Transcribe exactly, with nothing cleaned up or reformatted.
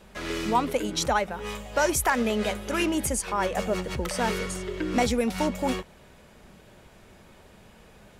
one for each diver, both standing at three metres high above the pool surface, measuring four point